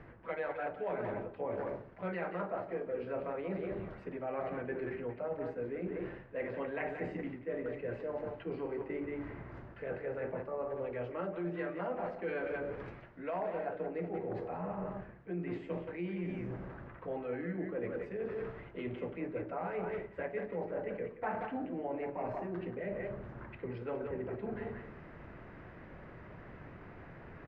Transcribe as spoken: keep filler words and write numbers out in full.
Premièrement, trois raisons. Trois raisons. Premièrement, parce que ben, je vous apprends rien, c'est des valeurs qui m'habitent depuis longtemps, vous le savez. La question de l'accessibilité à l'éducation a toujours été très, très important dans mon engagement. Deuxièmement, parce que euh, lors de la tournée Faut qu'on se parle, une des surprises qu'on a eues au collectif, et une surprise de taille, ça a été de constater que partout où on est passé au Québec, puis comme je disais, on était partout,